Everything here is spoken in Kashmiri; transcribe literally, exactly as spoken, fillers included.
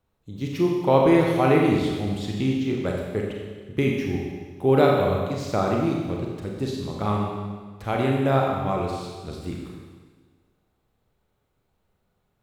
یہِ چھُ کابے ہالیڈیز ہوم سٹے چہِ وتہِ پٮ۪ٹھ بیٚیہِ چھُ کوڈاگوا کِس ساروِی کھۄتہٕ تھٔدِس مقام تھاڈیانڈامالَس نزدیٖک۔